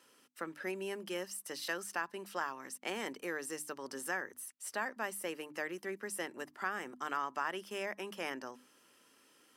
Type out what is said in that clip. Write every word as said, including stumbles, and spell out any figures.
From premium gifts to show-stopping flowers and irresistible desserts, start by saving thirty-three percent with Prime on all body care and candle.